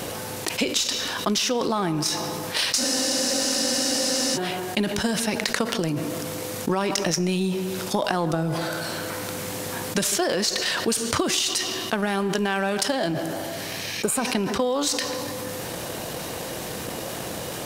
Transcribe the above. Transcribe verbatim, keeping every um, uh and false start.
hitched on short lines, in a perfect coupling, right as knee or elbow. The first was pushed around the narrow turn. The second paused,